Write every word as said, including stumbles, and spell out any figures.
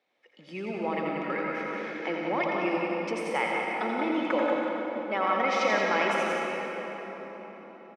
You want to improve. I want you to set a mini goal. Now I'm going to share my